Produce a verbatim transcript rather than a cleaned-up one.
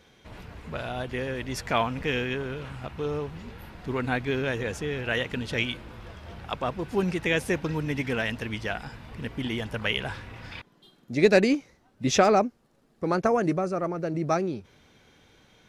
Ada diskaun ke apa turun harga, saya rasa rakyat kena cari apa-apa pun kita rasa pengguna juga lah yang terbijak, kena pilih yang terbaik lah. Jika tadi di Shah Alam, pemantauan di Bazar Ramadan di Bangi